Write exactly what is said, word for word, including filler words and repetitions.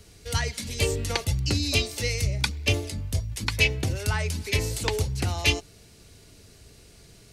Life is not easy. Life is so tough.